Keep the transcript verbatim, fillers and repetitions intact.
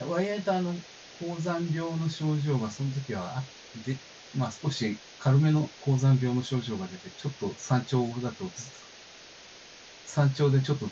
割とあの高山病の症状がその時はあで、まあ、少し軽めの高山病の症状が出て、ちょっと山頂だと山頂でちょっと